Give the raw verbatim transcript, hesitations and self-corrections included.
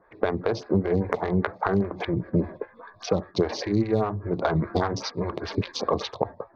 beim besten Willen keinen Gefallen finden, sagte Celia mit einem ernsten Gesichtsausdruck.